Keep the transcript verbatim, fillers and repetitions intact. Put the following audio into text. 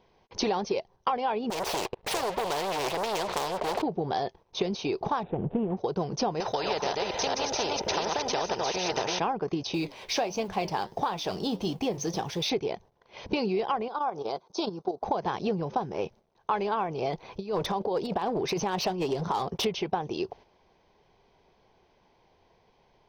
据了解，二零二一年起，税务部门与人民银行、国库部门选取跨省经营活动较为活跃的京津冀、长三角等区域的十二个地区，率先开展跨省异地电子缴税试点，并于二零二二年进一步扩大应用范围。二零二二年，已有超过一百五十家商业银行支持办理